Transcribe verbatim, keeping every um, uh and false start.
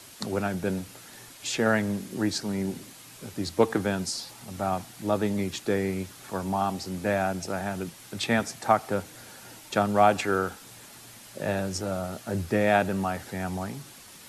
when I've been sharing recently at these book events about loving each day for moms and dads, I had a, a chance to talk to John Roger as a, a dad in my family.